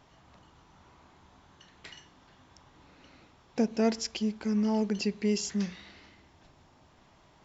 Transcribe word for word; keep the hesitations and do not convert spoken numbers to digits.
татарский канал где песни